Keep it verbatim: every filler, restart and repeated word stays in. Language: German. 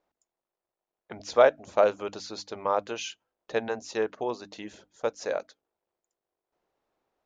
Im zweiten Fall wird es systematisch, tendenziell positiv, verzerrt.